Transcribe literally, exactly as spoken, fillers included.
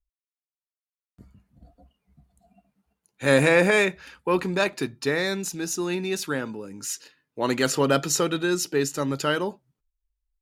Hey, hey, hey, welcome back to Dan's Miscellaneous Ramblings. Want to guess what episode it is based on the title?